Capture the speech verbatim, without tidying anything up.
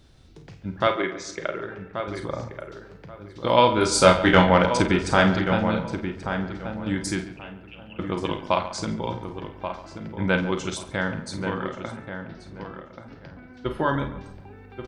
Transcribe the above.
And probably the scatter, and probably as well. Scatter, probably so all of this stuff, we don't want it to be time dependent. We don't want it to be time dependent. You see the little clock symbol, the little clock symbol, and then we'll just parent for uh, the format.